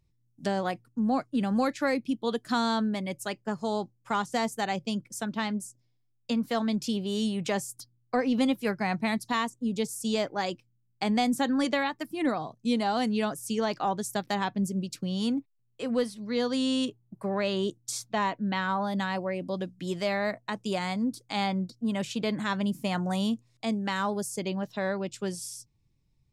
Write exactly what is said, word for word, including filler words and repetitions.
the like more, you know, mortuary people to come. And it's like the whole process that I think sometimes in film and T V, you just, or even if your grandparents pass, you just see it like, and then suddenly they're at the funeral, you know, and you don't see like all the stuff that happens in between. It was really great that Mal and I were able to be there at the end. And, you know, she didn't have any family and Mal was sitting with her, which was